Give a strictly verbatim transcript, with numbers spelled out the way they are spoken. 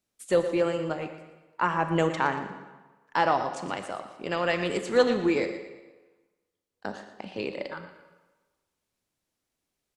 still feeling like I have no time at all to myself. You know what I mean? It's really weird. Ugh, I hate it.